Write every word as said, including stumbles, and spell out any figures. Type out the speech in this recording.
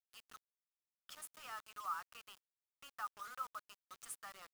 ಯಶಸ್ವಿಯಾಗಿರೋ ಆಕೆನೇ ಇಲ್ಲಿಂದ ಹೊರಡೋ ಬಗ್ಗೆ ಯೋಚಿಸ್ತಾರೆ.